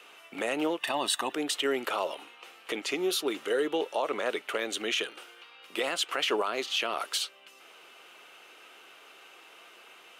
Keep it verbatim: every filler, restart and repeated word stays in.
Manual telescoping steering column. Continuously variable automatic transmission. Gas pressurized shocks.